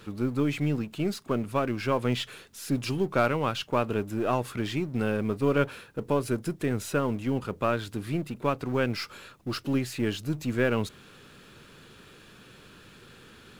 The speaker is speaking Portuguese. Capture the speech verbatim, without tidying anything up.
de dois mil e quinze, quando vários jovens se deslocaram à esquadra de Alfragide, na Amadora, após a detenção de um rapaz de vinte e quatro anos. Os polícias detiveram-se